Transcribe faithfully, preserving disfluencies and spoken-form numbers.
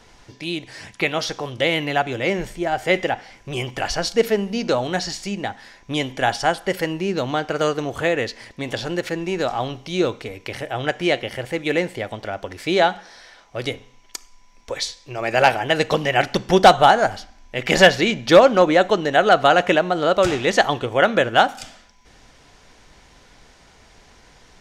que no se condene la violencia, etcétera. Mientras has defendido a una asesina, mientras has defendido a un maltratador de mujeres, mientras has defendido a un tío que, que a una tía que ejerce violencia contra la policía, oye, pues no me da la gana de condenar tus putas balas. Es que es así, yo no voy a condenar las balas que le han mandado a Pablo Iglesias, aunque fueran verdad.